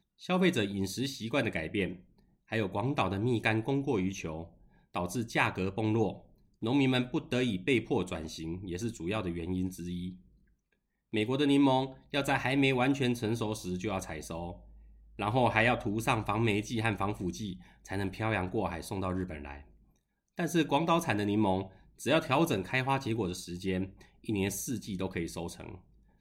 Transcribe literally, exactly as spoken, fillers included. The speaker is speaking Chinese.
消费者饮食习惯的改变，还有广岛的蜜柑供过于求，导致价格崩落，农民们不得已被迫转型，也是主要的原因之一。美国的柠檬要在还没完全成熟时就要采收，然后还要涂上防霉剂和防腐剂，才能漂洋过海送到日本来。但是广岛产的柠檬，只要调整开花结果的时间，一年四季都可以收成，